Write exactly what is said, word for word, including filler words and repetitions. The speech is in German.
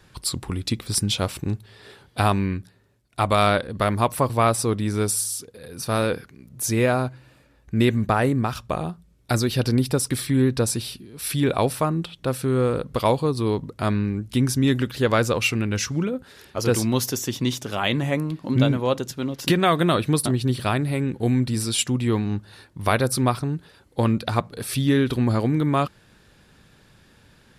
zu Politikwissenschaften. Ähm, aber beim Hauptfach war es so dieses, es war sehr nebenbei machbar. Also ich hatte nicht das Gefühl, dass ich viel Aufwand dafür brauche. So ähm, ging es mir glücklicherweise auch schon in der Schule. Also du musstest dich nicht reinhängen, um deine Worte zu benutzen? Genau, genau. Ich musste ja. mich nicht reinhängen, um dieses Studium weiterzumachen und habe viel drumherum gemacht.